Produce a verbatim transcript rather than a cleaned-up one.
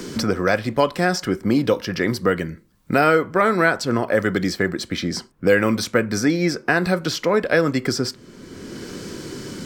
to the Heredity Podcast with me, Doctor James Bergen. Now, brown rats are not everybody's favourite species. They're known to spread disease and have destroyed island ecosystems.